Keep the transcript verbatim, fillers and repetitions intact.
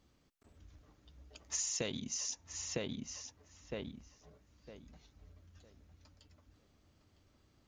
seis, seis, seis, seis, seis.